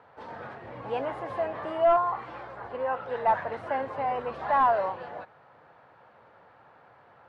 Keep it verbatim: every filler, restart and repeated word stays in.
Y en ese sentido, creo que la presencia del Estado